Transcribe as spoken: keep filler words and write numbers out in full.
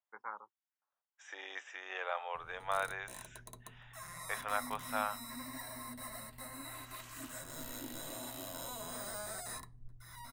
pesar. Sí, sí, el amor de madre es, es una cosa...